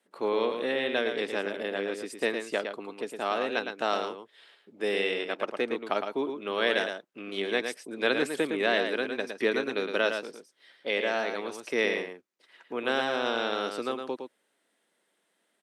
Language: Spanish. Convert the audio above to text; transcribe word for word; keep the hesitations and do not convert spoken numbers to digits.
eh, la, esa, la videoasistencia como que estaba adelantado de la parte de Lukaku, no era ni una no eran extremidades, no eran ni las piernas ni los brazos, era digamos que una zona un poco